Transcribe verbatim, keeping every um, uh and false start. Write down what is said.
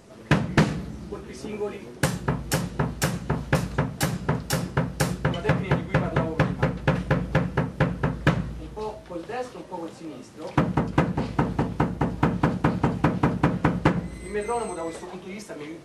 colpi singoli, la tecnica di cui parlavo prima, un po' col destro, un po' col sinistro. Il metronomo da questo punto di vista mi